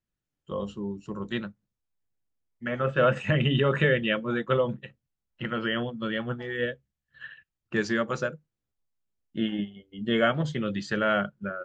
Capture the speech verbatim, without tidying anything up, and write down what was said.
toda su, su rutina. Menos Sebastián y yo que veníamos de Colombia y no sabíamos, no teníamos ni idea que eso iba a pasar. Y llegamos y nos dice la, la,